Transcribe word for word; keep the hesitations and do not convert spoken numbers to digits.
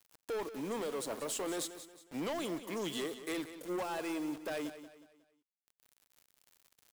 por numerosas razones, no incluye el cuarenta y